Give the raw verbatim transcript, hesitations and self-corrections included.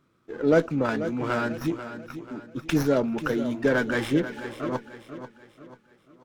Luqman, umuhanzi ukizamuka yigaragaje